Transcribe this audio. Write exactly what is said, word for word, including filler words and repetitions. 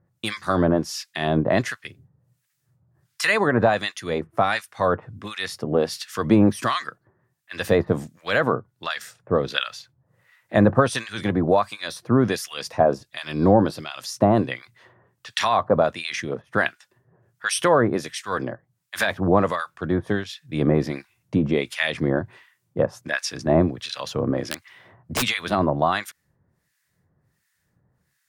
impermanence, and entropy. Today we're going to dive into a five-part Buddhist list for being stronger in the face of whatever life throws at us. And the person who's going to be walking us through this list has an enormous amount of standing to talk about the issue of strength. Her story is extraordinary. In fact, one of our producers, the amazing D J Kashmir, yes, that's his name, which is also amazing. D J was on the line.